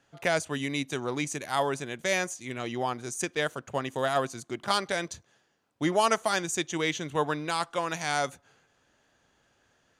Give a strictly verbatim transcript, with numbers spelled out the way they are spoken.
podcast where you need to release it hours in advance. You know, you want to sit there for twenty-four hours as good content. We want to find the situations where we're not going to have